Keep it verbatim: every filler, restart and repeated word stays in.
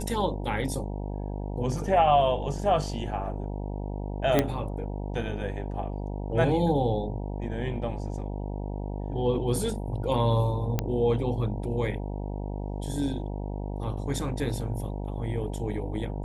跳哪一种？我是跳我是跳嘻哈的、呃、，hip hop 的。对对对 ，hip hop。那你的、哦、你的运动是什么？我我是呃，我有很多诶、欸，就是啊，会上健身房，然后也有做有氧。